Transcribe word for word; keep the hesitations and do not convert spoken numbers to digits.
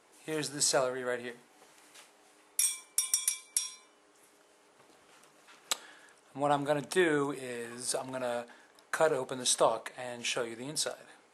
Here's the celery right here. And what I'm going to do is I'm going to cut open the stalk and show you the inside.